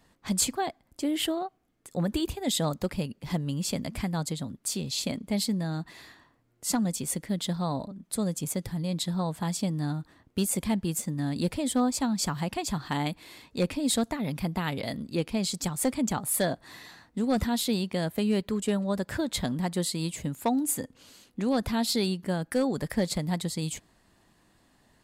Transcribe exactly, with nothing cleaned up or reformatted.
很奇怪，就是说我们第一天的时候都可以很明显的看到这种界限，但是呢上了几次课之后，做了几次团练之后，发现呢彼此看彼此呢，也可以说像小孩看小孩，也可以说大人看大人，也可以是角色看角色。如果它是一个飞越杜鹃窝的课程，它就是一群疯子；如果它是一个歌舞的课程，它就是一群